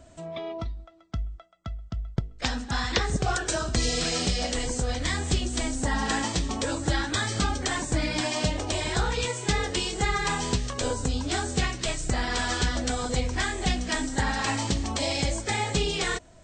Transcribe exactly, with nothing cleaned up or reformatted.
Campanas por doquier resuenan sin cesar, proclaman con placer que hoy es Navidad. Los niños que aquí están no dejan de cantar de este día.